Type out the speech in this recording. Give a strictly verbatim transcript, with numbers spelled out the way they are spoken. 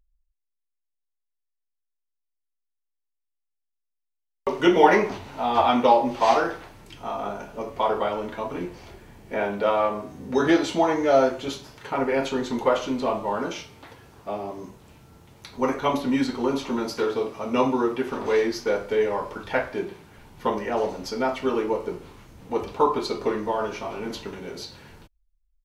Good morning. Uh, I'm Dalton Potter uh, of the Potter Violin Company, and um, we're here this morning uh, just kind of answering some questions on varnish. Um, when it comes to musical instruments, there's a, a number of different ways that they are protected from the elements, and that's really what the what the purpose of putting varnish on an instrument is.